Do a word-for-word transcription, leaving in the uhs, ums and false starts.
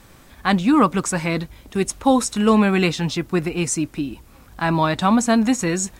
And Europe looks ahead to its post-Lomé relationship with the A C P. I'm Moya Thomas and this is